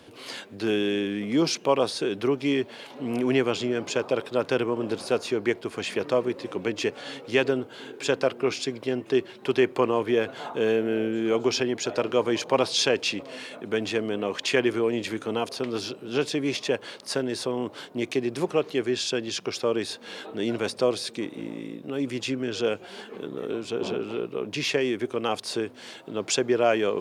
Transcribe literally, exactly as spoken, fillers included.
Już po raz drugi unieważniłem przetarg na termomodernizację obiektów oświatowych, tylko będzie jeden przetarg rozstrzygnięty. Tutaj ponowię ogłoszenie przetargowe już po raz trzeci. Będziemy no, chcieli wyłonić wykonawcę. No, rzeczywiście ceny są niekiedy dwukrotnie wyższe niż kosztorys inwestorski. I, no i widzimy, że, no, że, że, że no, dzisiaj wykonawcy no, przebierają